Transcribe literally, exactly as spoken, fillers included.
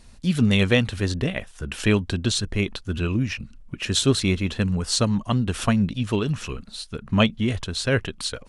Even the event of his death had failed to dissipate the delusion, which associated him with some undefined evil influence that might yet assert itself.